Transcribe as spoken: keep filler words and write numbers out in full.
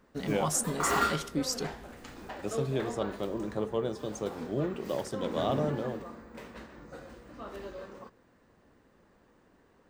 Im ja. Osten ist halt echt Wüste. Das ist natürlich interessant. Ich meine, unten in Kalifornien ist man zwar gewohnt oder auch so in Nevada, ne?